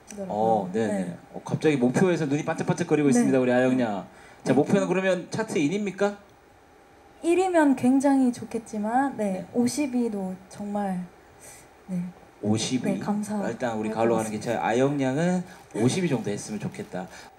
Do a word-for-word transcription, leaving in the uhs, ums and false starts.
어, 네, 네. 어, 갑자기 목표에서 눈이 반짝반짝거리고 네. 있습니다, 우리 아영양. 자, 목표는 그러면 차트 일 위입니까? 일 위면 굉장히 좋겠지만, 네, 네. 오십 위도 정말, 네. 오십 위? 네, 감사. 일단 우리 가을로 가는 게 아영양은 오십 위 정도 했으면 좋겠다.